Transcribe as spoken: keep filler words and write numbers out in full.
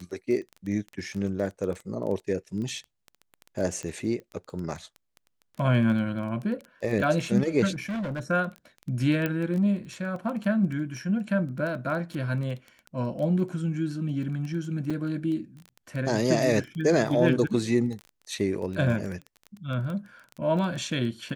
Daki büyük düşünürler tarafından ortaya atılmış felsefi akımlar. Aynen öyle abi. Evet, Yani şimdi öne şö- geçti. şöyle mesela diğerlerini şey yaparken, dü- düşünürken be- belki hani e, on dokuzuncu yüzyıl mı yirminci yüzyıl mı diye böyle bir Ha ya tereddütte evet, değil mi? düşünebilirdim. on dokuz yirmi şey oluyor. Evet. Evet. Aha. Ama şey